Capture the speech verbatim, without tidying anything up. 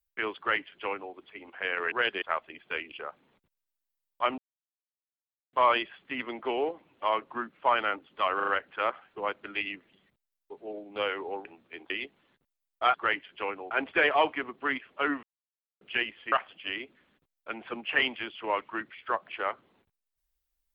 feels great to join all the team here in Reading, Southeast Asia. I'm by Stephen Gore, our Group Finance Director, who I believe you all know or indeed. Uh, great to join all. And today I'll give a brief overview of J C strategy and some changes to our group structure.